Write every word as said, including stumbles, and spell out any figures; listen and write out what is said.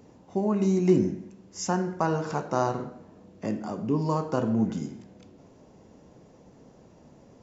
Ho Lee Ling, Sat Pal Khattar and Abdullah Tarmugi.